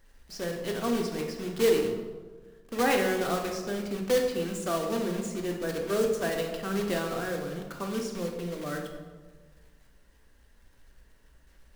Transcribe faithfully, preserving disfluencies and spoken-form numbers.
said, "It always makes me giddy." The writer, in August nineteen thirteen, saw a woman seated by the roadside in County Down, Ireland, calmly smoking a large